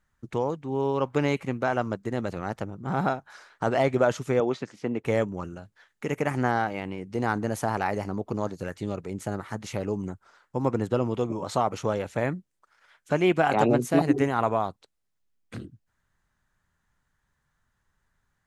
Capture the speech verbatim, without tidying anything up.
وتقعد وربنا يكرم بقى لما الدنيا ما تبقى معايا تمام. هبقى اجي بقى اشوف هي وصلت لسن كام ولا. كده كده احنا يعني الدنيا عندنا سهله عادي، احنا ممكن نقعد ثلاثين و40 سنه ما حدش هيلومنا. هما بالنسبه لهم الموضوع بيبقى صعب شويه، فاهم؟ فليه بقى؟ طب ما يعني نسهل الدنيا على بعض.